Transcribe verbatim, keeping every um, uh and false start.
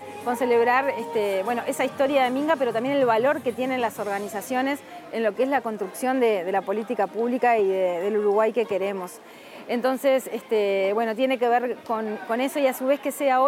con celebrar este, bueno, esa historia de Minga, pero también el valor que tienen las organizaciones en lo que es la construcción de, de la política pública y de, del Uruguay que queremos. Entonces, este, bueno, tiene que ver con, con eso y a su vez que sea hoy